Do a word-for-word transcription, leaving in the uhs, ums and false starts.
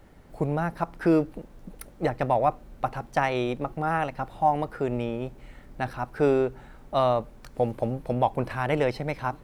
คุณมากครับคืออยากจะบอกว่าประทับใจมากๆเลยครับห้องเมื่อคืนนี้นะครับคือเอ่อผมผมผมบอกคุณทาได้เลยใช่ไหมครับ